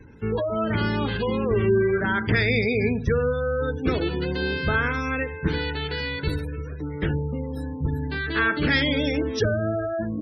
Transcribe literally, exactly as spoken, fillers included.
Hold on, hold, I can't judge nobody. I can't judge